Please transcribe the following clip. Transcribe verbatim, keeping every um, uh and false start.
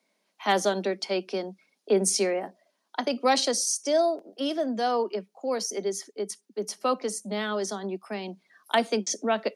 has undertaken in Syria. I think Russia still, even though, of course, it is its its focus now is on Ukraine, I think